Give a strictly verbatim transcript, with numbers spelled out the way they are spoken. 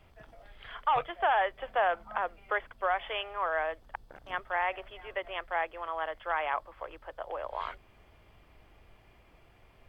Oh, just a just a, a brisk brushing or a damp rag. If you do the damp rag, you want to let it dry out before you put the oil on.